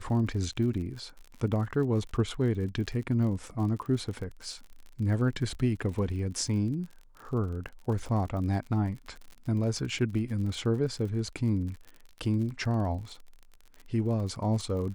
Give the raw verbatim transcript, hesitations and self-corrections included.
performed his duties, the doctor was persuaded to take an oath on a crucifix, never to speak of what he had seen, heard, or thought on that night, unless it should be in the service of his king, King Charles. He was also